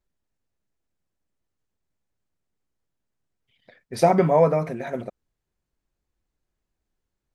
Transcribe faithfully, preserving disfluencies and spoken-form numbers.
يا صاحبي، ما هو دوت اللي احنا